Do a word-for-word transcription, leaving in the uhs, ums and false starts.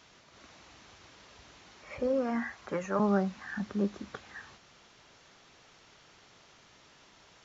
фея тяжелой атлетики.